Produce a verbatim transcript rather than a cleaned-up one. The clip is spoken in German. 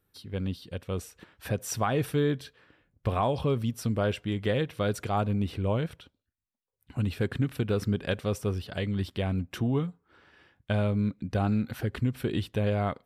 wenn ich etwas verzweifelt brauche, wie zum Beispiel Geld, weil es gerade nicht läuft und ich verknüpfe das mit etwas, das ich eigentlich gerne tue, ähm, dann verknüpfe ich da ja